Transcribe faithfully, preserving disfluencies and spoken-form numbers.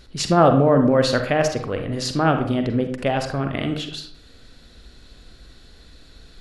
He smiled more and more sarcastically, and his smile began to make the Gascon anxious.